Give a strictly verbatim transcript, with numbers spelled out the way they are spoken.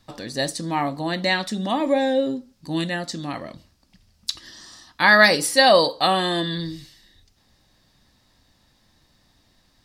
authors. That's tomorrow. Going down tomorrow. Going down tomorrow. All right. So, um,